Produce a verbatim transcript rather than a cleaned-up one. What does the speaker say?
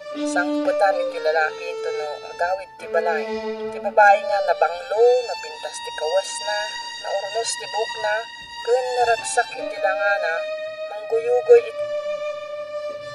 Sang putari ti lalaki ito no agawid ti balay. Ti babae nga nabanglo, napintas ti kawas na, naurnos ti buk na, kun naragsak iti langana, mangguyugoy iti